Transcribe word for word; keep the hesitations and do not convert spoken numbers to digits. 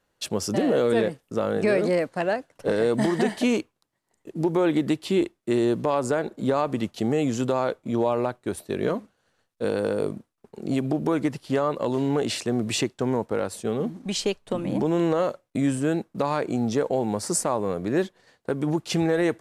çalışması değil evet, mi? Öyle tabii. zannediyorum. Gölge yaparak. Ee, buradaki bu bölgedeki e, bazen yağ birikimi yüzü daha yuvarlak gösteriyor. Ee, bu bölgedeki yağın alınma işlemi bişektomi operasyonu. Bişektomi. Bununla yüzün daha ince olması sağlanabilir. Tabii bu kimlere yapılıyor?